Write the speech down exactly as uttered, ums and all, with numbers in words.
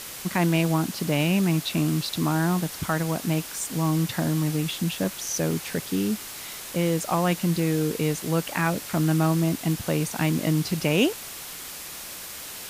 think I may want today may change tomorrow. That's part of what makes long-term relationships so tricky, is all I can do is look out from the moment and place I'm in today